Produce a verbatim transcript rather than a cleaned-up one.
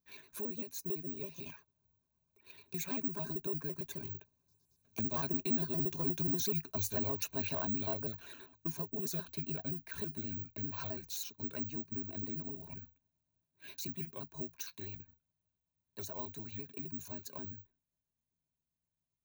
fuhr jetzt neben ihr her. Die Scheiben waren dunkel getönt. Im Wageninneren dröhnte Musik aus der Lautsprecheranlage und verursachte ihr ein Kribbeln im Hals und ein Jucken in den Ohren. Sie blieb abrupt stehen. Das Auto hielt ebenfalls an.